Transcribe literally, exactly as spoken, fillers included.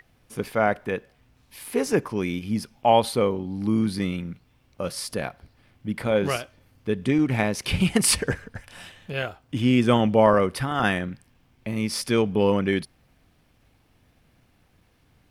the fact that physically he's also losing a step because right. the dude has cancer. Yeah. He's on borrowed time and he's still blowing dudes.